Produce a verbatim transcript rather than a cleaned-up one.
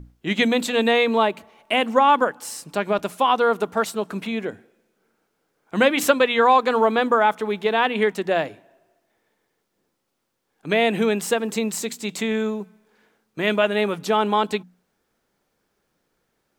You can mention a name like Ed Roberts and talk about the father of the personal computer. Or maybe somebody you're all going to remember after we get out of here today. A man who in seventeen sixty-two, a man by the name of John Montague,